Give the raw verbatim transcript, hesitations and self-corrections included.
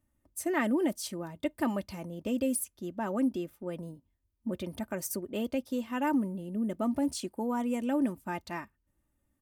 suna nuna cewa dukkan mutane daidai suke ba wanda ya fi wani. Mutuntakar su ɗaya take, haramun ne nuna bambanci ko wariyar launin fata.